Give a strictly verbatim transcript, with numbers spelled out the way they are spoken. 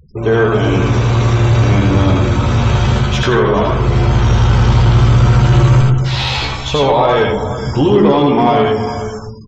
there and, and uh, screw it on. So I glued on my